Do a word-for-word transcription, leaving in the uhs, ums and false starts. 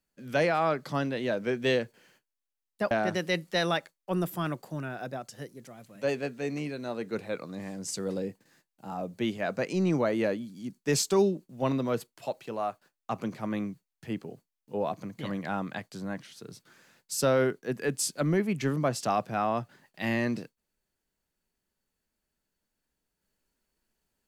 They are kind of, yeah, they're... they're, uh, they're, they're, they're like on the final corner about to hit your driveway. They they, they need another good hit on their hands to really uh, be here. But anyway, yeah, you, they're still one of the most popular up-and-coming people or up-and-coming yeah. um, actors and actresses. So it, it's a movie driven by star power, and